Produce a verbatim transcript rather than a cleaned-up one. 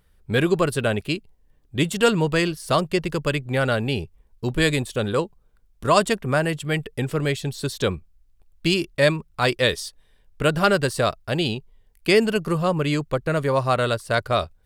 మెరుగుపరచడానికి digital mobile సాంకేతిక పరిజ్ఞానాన్ని ఉపయోగించడంలో project management information system PMIS ప్రధాన దశ అని కేంద్ర గృహ మరియు పట్టణ వ్యవహారాల శాఖ